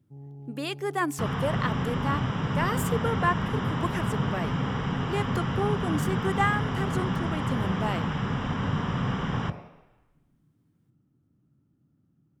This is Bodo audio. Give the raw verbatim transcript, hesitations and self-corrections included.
बे गोदान सफ्टवेयार आपडेटआ गासैबो बागफोरखौ बोखारजोब्बाय। लेपटपखौ गंसे गोदानथार जन्थ्र बायदि मोनबाय।